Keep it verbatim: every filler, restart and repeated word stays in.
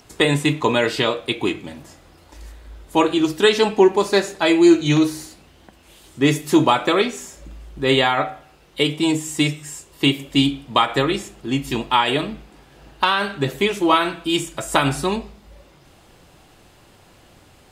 expensive commercial equipment. For illustration purposes, I will use these two batteries. They are eighteen six fifty batteries, lithium ion, and the first one is a Samsung